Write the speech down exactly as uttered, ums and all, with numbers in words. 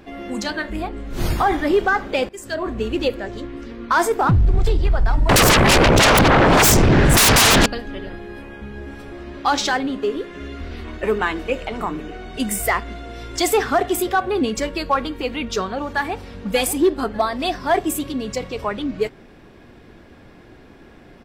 पूजा करते हैं। और रही बात तैंतीस करोड़ देवी देवता की, आसिफा तो मुझे ये बताओ, और शालिनी तेरी? Romantic and comedy. एग्जैक्टली। जैसे हर किसी का अपने नेचर के अकॉर्डिंग फेवरेट जॉनर होता है, वैसे ही भगवान ने हर किसी की नेचर के अकॉर्डिंग